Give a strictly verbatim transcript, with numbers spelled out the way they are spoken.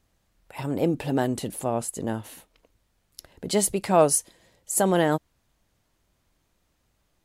we haven't implemented fast enough. But just because someone else